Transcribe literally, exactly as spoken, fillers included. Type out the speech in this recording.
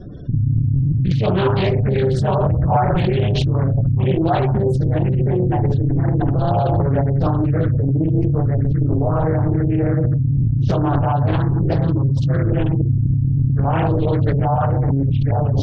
So we take for yourself our nature. We like this of anything that is in heaven above, or that is on the earth beneath, or that is in the water under the earth. So my God, down to them and serve them. For I, the Lord your God, and the